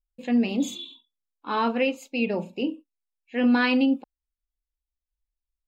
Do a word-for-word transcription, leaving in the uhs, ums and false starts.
different means average speed of the remaining